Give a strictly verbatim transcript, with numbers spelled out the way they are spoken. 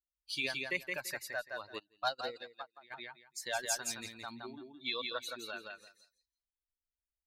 Gigantescas estatuas del padre de la patria se alzan en Estambul y otras ciudades.